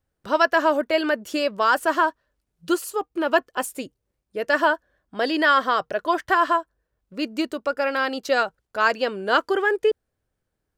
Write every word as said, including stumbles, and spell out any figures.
भवतः होटेल्मध्ये वासः दुःस्वप्नवत् अस्ति, यतः मलिनाः प्रकोष्ठाः, विद्युदुपकरणानि च कार्यं न कुर्वन्ति।